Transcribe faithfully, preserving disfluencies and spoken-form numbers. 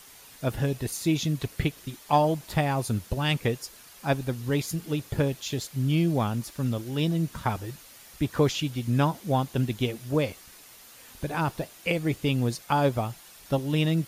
of her decision to pick the old towels and blankets over the recently purchased new ones from the linen cupboard because she did not want them to get wet. But after everything was over, the linen